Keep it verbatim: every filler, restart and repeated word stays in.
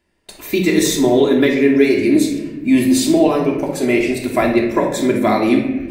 Theta is small and measured in radians. Use the small angle approximations to find the approximate value